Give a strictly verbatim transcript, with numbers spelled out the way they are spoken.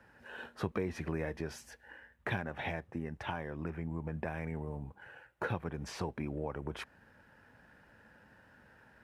So basically, I just kind of had the entire living room and dining room covered in soapy water, which